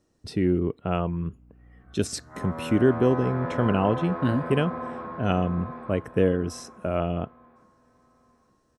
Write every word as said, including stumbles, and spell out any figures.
to um, just computer building terminology, mm-hmm. you know? Um, like there's uh,